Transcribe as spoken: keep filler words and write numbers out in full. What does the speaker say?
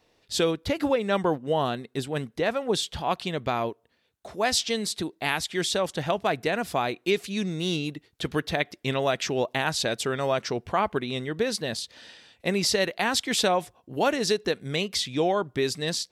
So takeaway number one is when Devin was talking about questions to ask yourself to help identify if you need to protect intellectual assets or intellectual property in your business. And he said, ask yourself, what is it that makes your business